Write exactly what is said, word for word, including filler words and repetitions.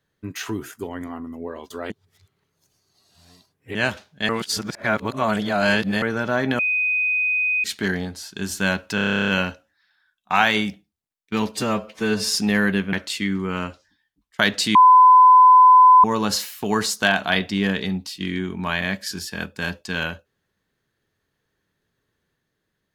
truth going on in the world, right? Yeah, and so the kind of on yeah, an area that I know experience is that uh, I built up this narrative and I to uh, try to more or less force that idea into my ex's head that uh,